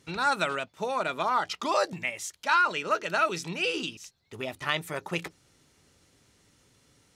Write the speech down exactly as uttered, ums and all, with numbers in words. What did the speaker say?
Another report of Arch. Goodness golly, look at those knees. Do we have time for a quick